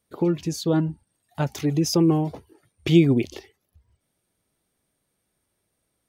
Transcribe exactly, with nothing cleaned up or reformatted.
call this one a traditional pigweed.